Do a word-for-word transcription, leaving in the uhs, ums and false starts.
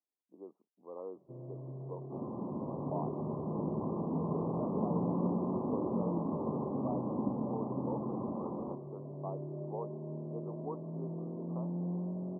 because what I was getting from my boss, thirty-five employees, because the work didn't depress me.